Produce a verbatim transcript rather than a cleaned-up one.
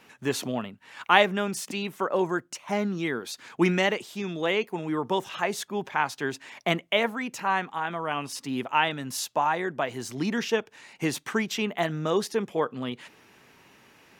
this morning. I have known Steve for over ten years. We met at Hume Lake when we were both high school pastors, and every time I'm around Steve, I am inspired by his leadership, his preaching, and most importantly,